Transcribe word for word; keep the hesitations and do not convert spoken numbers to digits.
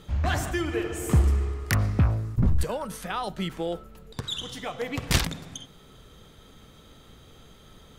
Let's do this! Don't foul people. What you got, baby?